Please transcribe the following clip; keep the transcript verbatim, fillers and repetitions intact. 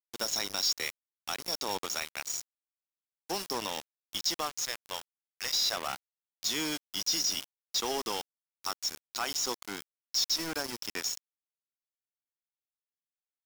くださいましてありがとうございます。今度のいちばん線の列車はじゅういちじちょうど発快速土浦行きです。